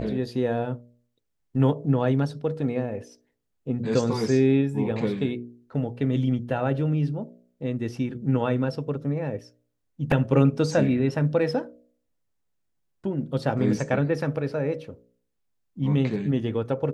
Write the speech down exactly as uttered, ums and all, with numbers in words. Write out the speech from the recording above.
yo Sí, decía, no, no hay más oportunidades. esto es. Entonces, Ok. digamos que como que me limitaba yo mismo en decir, no hay más oportunidades. Y tan pronto salí de Sí, esa empresa, ¡pum! O sea, a mí te me sacaron diste. de esa empresa, de hecho, y Ok. me, me llegó otra oportunidad